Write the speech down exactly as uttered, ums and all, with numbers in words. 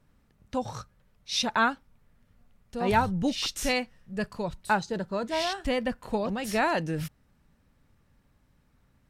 תוך שעה, תוך היה בוקט. שתי דקות. אה, שתי דקות זה היה? שתי דקות. אומייגאד.